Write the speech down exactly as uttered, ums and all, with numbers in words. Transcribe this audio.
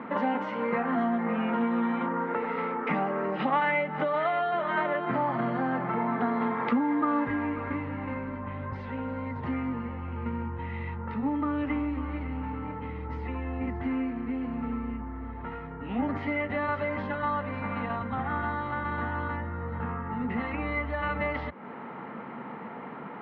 যাচ্ছি আমি কাল হয়তো আর থাকবো না তোমারই স্মৃতি তোমারই স্মৃতি মুছে যাবে সবই আমার ভেঙে যাবে।